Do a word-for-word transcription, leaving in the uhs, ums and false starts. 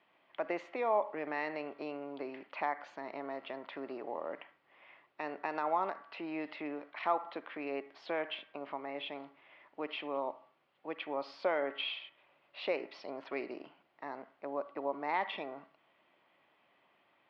but they're still remaining in the text and image and two D world. And, and I want to you to help to create search information which will, which will search shapes in three D. And it will, it will matching